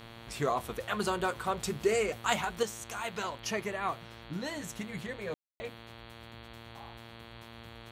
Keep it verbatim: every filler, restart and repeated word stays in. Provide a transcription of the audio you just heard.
Here off of Amazon dot com. Today I have the Skybelt. Check it out. Liz, can you hear me okay?